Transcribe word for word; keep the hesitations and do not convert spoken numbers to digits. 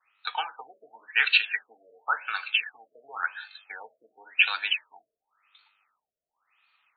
Такому совету будет легче и эффективнее на критичные проблемы, стоящие перед человечеством.